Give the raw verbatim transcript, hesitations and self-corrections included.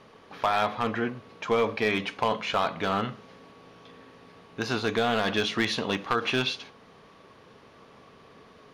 five hundred twelve gauge pump shotgun. This is a gun I just recently purchased.